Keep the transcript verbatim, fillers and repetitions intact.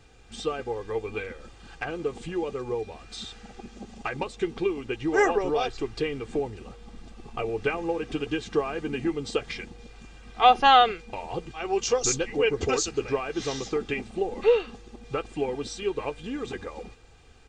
Cyborg over there, and a few other robots. I must conclude that you are authorized robots. to obtain the formula. I will download it to the disk drive in the human section. Awesome. Odd. I will trust the network reports that the drive is on the thirteenth floor. That floor was sealed off years ago.